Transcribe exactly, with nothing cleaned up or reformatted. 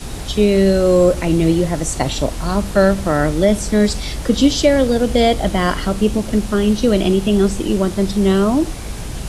to, I know you have a special offer for our listeners. Could you share a little bit about how people can find you and anything else that you want them to know?